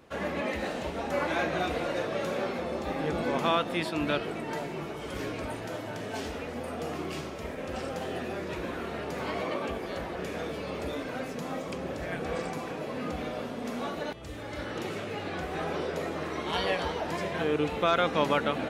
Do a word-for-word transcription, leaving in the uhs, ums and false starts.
ये बहुत ही सुंदर रूपार कबाट।